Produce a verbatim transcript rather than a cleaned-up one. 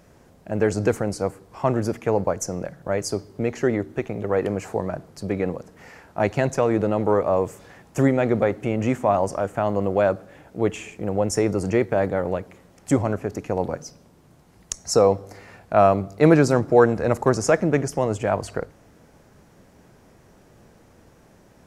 And there's a difference of hundreds of kilobytes in there, right? So make sure you're picking the right image format to begin with. I can't tell you the number of three megabyte P N G files I've found on the web, which, you know, when saved as a JPEG are like two hundred fifty kilobytes. So um, images are important, and of course the second biggest one is JavaScript.